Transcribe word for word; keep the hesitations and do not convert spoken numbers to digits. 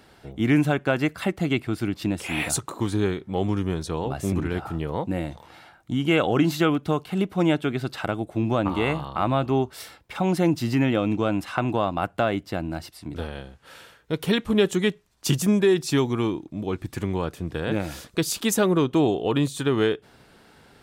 일흔 살까지 칼텍의 교수를 지냈습니다. 계속 그곳에 머무르면서 맞습니다. 공부를 했군요. 네. 이게 어린 시절부터 캘리포니아 쪽에서 자라고 공부한 게 아. 아마도 평생 지진을 연구한 삶과 맞닿아 있지 않나 싶습니다. 네. 캘리포니아 쪽에 지진대 지역으로 뭐 얼핏 들은 것 같은데 네. 그러니까 시기상으로도 어린 시절에 왜